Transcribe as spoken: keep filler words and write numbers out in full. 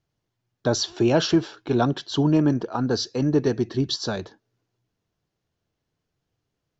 Das Fährschiff gelangt zunehmend an das Ende der Betriebszeit.